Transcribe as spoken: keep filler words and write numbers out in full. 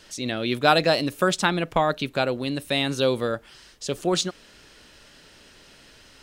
You know, you've got to go in the first time in a park, you've got to win the fans over. So fortunately,